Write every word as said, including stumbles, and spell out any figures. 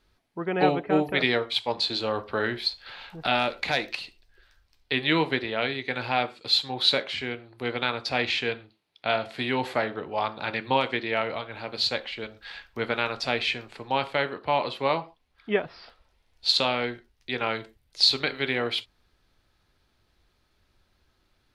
we're going to have all, a contest. All video responses are approved. Uh, Cake, in your video, you're going to have a small section with an annotation uh, for your favourite one, and in my video, I'm going to have a section with an annotation for my favourite part as well. Yes. So, you know, submit video responses.